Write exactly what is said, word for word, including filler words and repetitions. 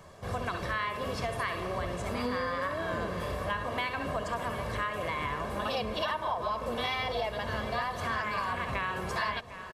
คนหนองคายที่มีเชื้อสายยวนใช่ไหมคะแล้วคุณแม่ก็เป็นคนชอบทำกับข้าวอยู่แล้วเห็นที่อ้ำบอกว่าคุณแม่เรียนมาทางด้านชาติ